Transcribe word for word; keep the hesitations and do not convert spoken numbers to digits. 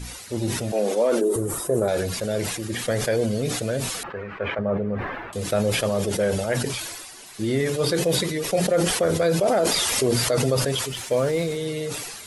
Tudo isso olha o cenário. O cenário que o Bitcoin caiu muito, né? A gente está chamado no, tá no chamado bear market. E você conseguiu comprar Bitcoin mais barato. Tipo, você está com bastante Bitcoin e